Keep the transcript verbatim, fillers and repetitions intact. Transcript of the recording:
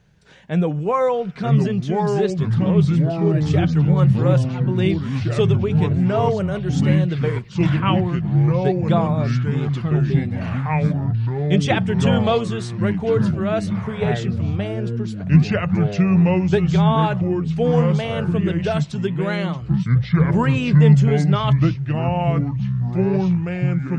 And the world comes the into world existence. Comes Moses quoted chapter one for us, I believe, so that we could know and understand the very power that God, the eternal being, has. In chapter two, Moses records for us creation from man's perspective. In chapter two, Moses that God formed man from the dust of the ground, breathed into his nostrils. That God formed man from